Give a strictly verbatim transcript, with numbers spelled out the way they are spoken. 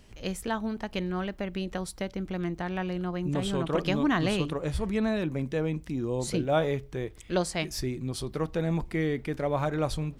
es la Junta que no le permite a usted implementar la ley noventa y uno, nosotros, porque no, es una ley. Nosotros, eso viene del veinte veintidós, sí, ¿verdad? Este, lo sé. Sí, nosotros tenemos que, que trabajar el asunto